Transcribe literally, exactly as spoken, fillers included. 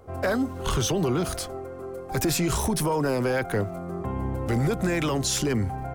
En gezonde lucht. Het is hier goed wonen en werken. Benut Nederland slim